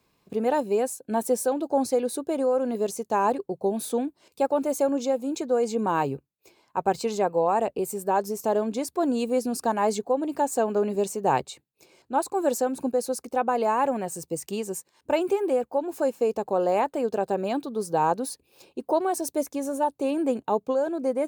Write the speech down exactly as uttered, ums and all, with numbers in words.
Primeira vez na sessão do Conselho Superior Universitário, o CONSUM, que aconteceu no dia vinte e dois de maio. A partir de agora, esses dados estarão disponíveis nos canais de comunicação da universidade. Nós conversamos com pessoas que trabalharam nessas pesquisas para entender como foi feita a coleta e o tratamento dos dados e como essas pesquisas atendem ao plano de